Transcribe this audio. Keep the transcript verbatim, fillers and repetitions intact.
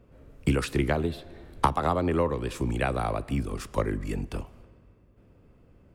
y los trigales apagaban el oro de su mirada abatidos por el viento.